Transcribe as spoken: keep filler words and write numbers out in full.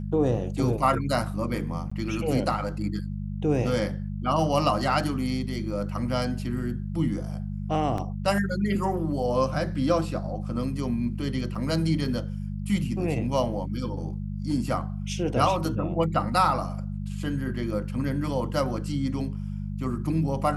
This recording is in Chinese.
对对。就发生在河北嘛，这个是最是。大的地震。对。对，然后我老家就离这个唐山其实不远，啊。但是呢，那时候我还比较小，可能就对这个唐山地震的具体的情对。况我没有印象。是的，然后是的。呢，等我长大了，甚至这个成人之后，在我记忆中，就是中国发生。